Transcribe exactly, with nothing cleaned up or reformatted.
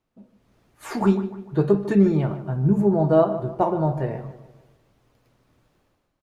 Fourie doit obtenir un nouveau mandat de parlementaire.